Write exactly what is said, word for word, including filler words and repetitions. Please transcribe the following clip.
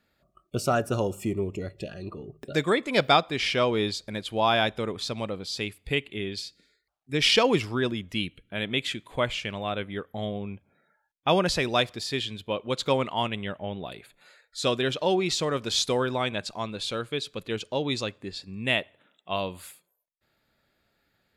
Besides the whole funeral director angle. The great thing about this show is, and it's why I thought it was somewhat of a safe pick, is this show is really deep, and it makes you question a lot of your own, I want to say life decisions, but what's going on in your own life. So there's always sort of the storyline that's on the surface, but there's always like this net of